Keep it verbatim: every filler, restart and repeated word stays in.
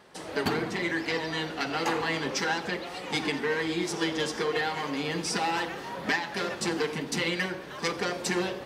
The rotator getting in another lane of traffic, he can very easily just go down on the inside, back up to the container, hook up to it.